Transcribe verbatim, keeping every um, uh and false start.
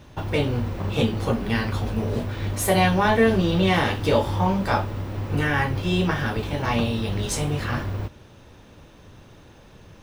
เป็นเห็นผลงานของหนูแสดงว่าเรื่องนี้เนี่ยเกี่ยวข้องกับงานที่มหาวิทยาลัยอย่างนี้ใช่ไหมคะ